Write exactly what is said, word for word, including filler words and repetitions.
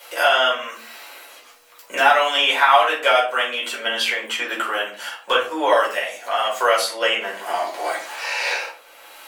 um, not only how did God bring you to ministering to the Korean, but who are they uh, for us laymen? Oh boy.